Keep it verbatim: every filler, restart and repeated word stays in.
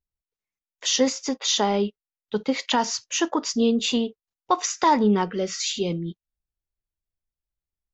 Wszyscy trzej, dotychczas przykucnięci, powstali nagle z ziemi.